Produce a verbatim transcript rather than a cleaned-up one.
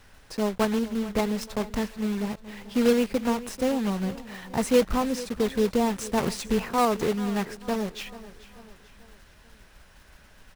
till one evening Dennis told Tephany that he really could not stay a moment, as he had promised to go to a dance that was to be held in the next village.